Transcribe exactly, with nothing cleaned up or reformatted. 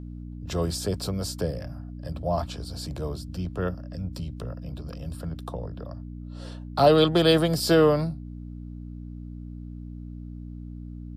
Joy sits on the stair and watches as he goes deeper and deeper into the infinite corridor. "I will be leaving soon."